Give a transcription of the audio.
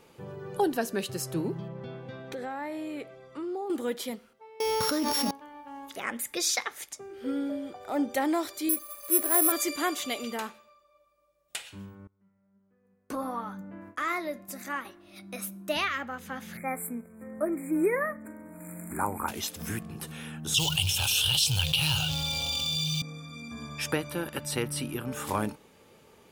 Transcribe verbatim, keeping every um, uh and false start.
Und was möchtest du? Drei Mohnbrötchen. Brötchen. Wir haben's geschafft. Hm, und dann noch die, die drei Marzipanschnecken da. Boah, alle drei. Ist der aber verfressen. Und wir? Laura ist wütend. So ein verfressener Kerl. Später erzählt sie ihren Freunden.